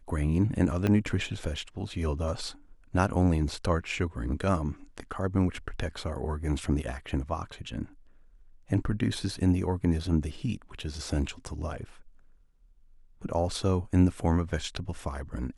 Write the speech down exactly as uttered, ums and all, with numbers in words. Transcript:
Grain and other nutritious vegetables yield us, not only in starch, sugar, and gum, the carbon which protects our organs from the action of oxygen, and produces in the organism the heat which is essential to life, but also in the form of vegetable fibrin